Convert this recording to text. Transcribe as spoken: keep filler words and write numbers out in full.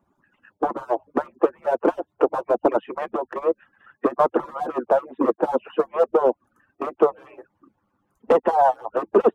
unos veinte días atrás, tomando conocimiento que en otro lugar del país está sucediendo estos, esta empresa